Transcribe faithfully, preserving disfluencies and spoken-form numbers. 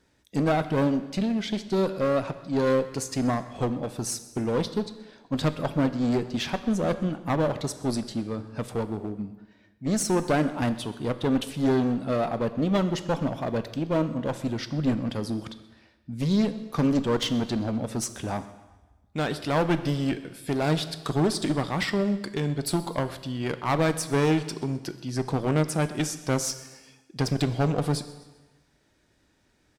In der aktuellen Titelgeschichte äh, habt ihr das Thema Homeoffice beleuchtet und habt auch mal die, die Schattenseiten, aber auch das Positive hervorgehoben. Wie ist so dein Eindruck? Ihr habt ja mit vielen äh, Arbeitnehmern gesprochen, auch Arbeitgebern und auch viele Studien untersucht. Wie kommen die Deutschen mit dem Homeoffice klar? Na, ich glaube, die vielleicht größte Überraschung in Bezug auf die Arbeitswelt und diese Corona-Zeit ist, dass das mit dem Homeoffice